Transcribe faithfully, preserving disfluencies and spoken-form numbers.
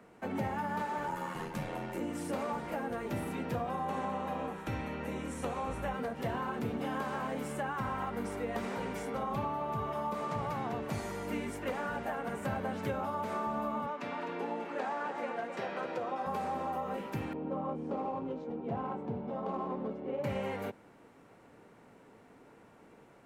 Isokana isi to, ты создана для меня из самых светлых снов. Ты спрятана за дождем, украдена темнотой, но солнечным ясным днем мы встретимся.